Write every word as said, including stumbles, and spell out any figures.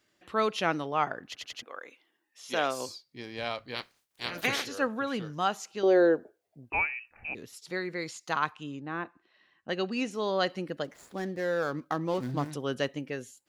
approach on the large category. So yes. yeah, yeah, yeah. yeah it's sure, just a really sure. muscular. It's very, very stocky. Not like a weasel. I think of like slender, or, or most mm-hmm. mustelids. I think is